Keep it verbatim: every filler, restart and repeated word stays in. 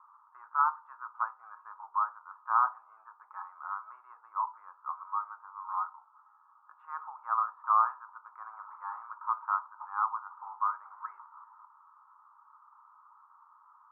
The advantages of placing this level both at the start and end of the game are immediately obvious on the moment of arrival. The cheerful yellow skies of the beginning of the game are contrasted now with a foreboding red.